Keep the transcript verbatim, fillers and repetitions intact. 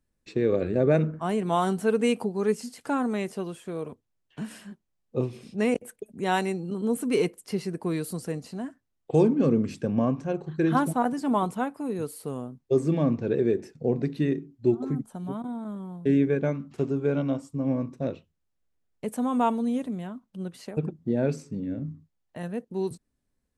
şey var. Ya ben Hayır, mantarı değil, kokoreçi çıkarmaya çalışıyorum. öf, Ne et, yani n- nasıl bir et çeşidi koyuyorsun sen içine? koymuyorum işte. Mantar kokoreç Ha, sadece mantar koyuyorsun. bazı mantarı, evet. Oradaki dokuyu, Ha, tamam. şeyi veren, tadı veren aslında mantar. E tamam, ben bunu yerim ya. Bunda bir şey yok. Tabii ki yersin ya. Evet, bu